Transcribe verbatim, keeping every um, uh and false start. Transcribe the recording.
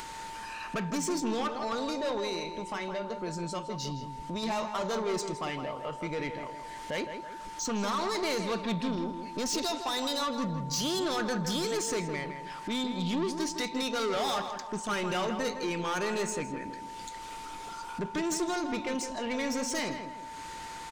But this is not only the way to find out the presence of the gene. We have other ways to find out or figure it out, right? So nowadays what we do, instead of finding out the gene or the D N A segment, we use this technique a lot to find out the mRNA segment. The principle becomes remains the same.